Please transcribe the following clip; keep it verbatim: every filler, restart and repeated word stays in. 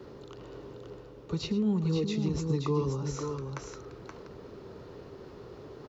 почему у него чудесный голос